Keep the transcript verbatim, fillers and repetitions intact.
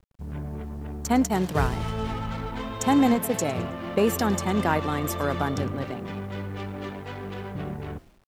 ten ten Thrive. ten minutes a day, based on ten guidelines for abundant living.